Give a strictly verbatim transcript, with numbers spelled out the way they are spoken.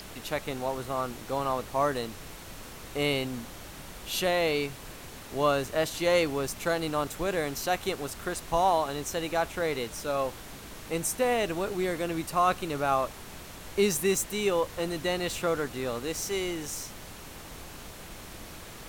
to check in what was on going on with Harden, and Shea was S G A was trending on Twitter, and second was Chris Paul, and instead he got traded. So instead, what we are going to be talking about is this deal and the Dennis Schroeder deal. This is